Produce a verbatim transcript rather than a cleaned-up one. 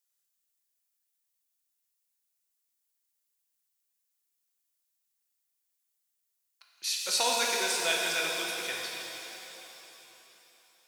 Só os daqui da cidade, mas eram todos pequenos.